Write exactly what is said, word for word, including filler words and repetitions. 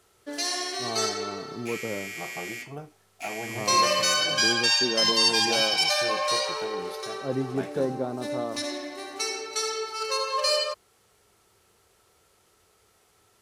हाँ वो तो है। देशभक्ति गाने हो गया, अरिजीत का एक गाना था।